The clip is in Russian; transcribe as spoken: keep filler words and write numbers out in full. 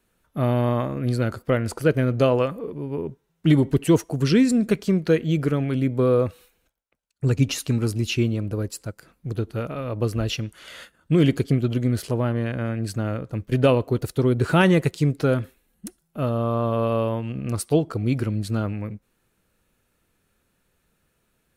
не знаю, как правильно сказать, наверное, дало либо путевку в жизнь каким-то играм, либо логическим развлечениям, давайте так вот это обозначим. Ну или какими-то другими словами, не знаю, там придало какое-то второе дыхание каким-то настолкам, играм, не знаю, мы